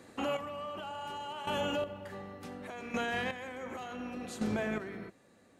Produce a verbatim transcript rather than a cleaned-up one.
On the road I look, and there runs Mary.